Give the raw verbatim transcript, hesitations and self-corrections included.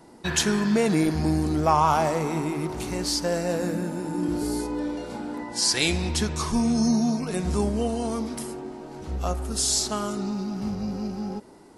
Too many moonlight kisses seem to cool in the warmth of the sun.